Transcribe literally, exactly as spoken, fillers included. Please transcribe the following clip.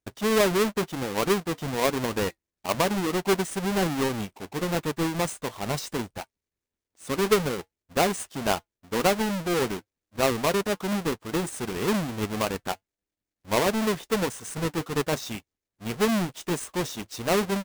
普及は良い時も悪い時もあるので、あまり喜びすぎないように心がけていますと話していた。それでも、大好きなドラゴンボールが生まれた国でプレイする縁に恵まれた。周りの人も勧めてくれたし、日本に来て少し違う文